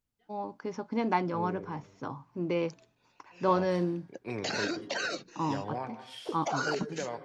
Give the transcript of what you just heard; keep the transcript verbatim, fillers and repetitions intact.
어 그래서 그냥 난 영화를 음. 봤어. 근데 어 너는 음 그 이 어 어때? 영화 어어. 아니 근데 막